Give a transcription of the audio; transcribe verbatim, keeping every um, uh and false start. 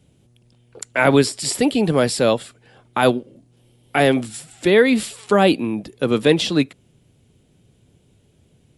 I was just thinking to myself, I, I am very frightened of eventually